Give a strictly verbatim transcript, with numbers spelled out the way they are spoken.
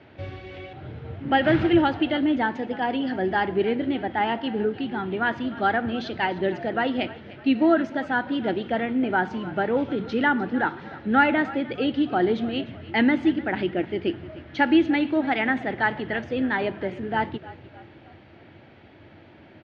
Palwal civil hospital में जांच अधिकारी हवलदार वीरेंद्र ने बताया कि भिड़ुकी गांव निवासी गौरव ने शिकायत दर्ज करवाई है कि वो और उसका साथी रविकरण निवासी बरोट जिला मथुरा नोएडा स्थित एक ही कॉलेज में एमएससी की पढ़ाई करते थे। छब्बीस मई को हरियाणा सरकार की तरफ से नायब तहसीलदार की